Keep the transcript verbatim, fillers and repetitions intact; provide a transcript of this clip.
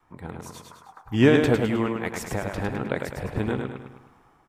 Ganz. Wir interviewen Experten und Expertinnen